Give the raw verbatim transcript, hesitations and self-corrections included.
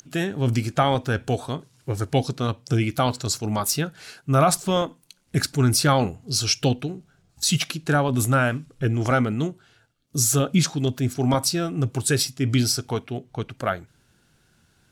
в дигиталната епоха, в епохата на дигиталната трансформация, нараства експоненциално, защото всички трябва да знаем едновременно за изходната информация на процесите и бизнеса, който, който правим.